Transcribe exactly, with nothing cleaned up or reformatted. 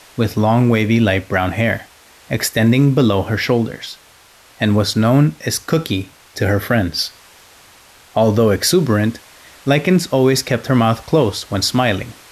with long wavy light brown hair, extending below her shoulders, and was known as Cookie to her friends. Although exuberant, Likens always kept her mouth closed when smiling,